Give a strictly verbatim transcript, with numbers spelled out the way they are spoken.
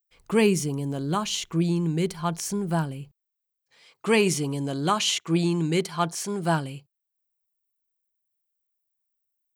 grazing in the lush green mid-Hudson Valley, grazing in the lush green mid-Hudson Valley.